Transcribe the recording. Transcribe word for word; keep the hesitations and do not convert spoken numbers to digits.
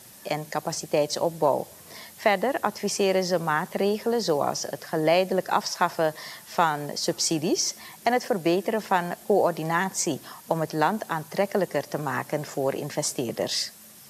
en capaciteitsopbouw. Verder adviseren ze maatregelen zoals het geleidelijk afschaffen van subsidies en het verbeteren van coördinatie om het land aantrekkelijker te maken voor investeerders.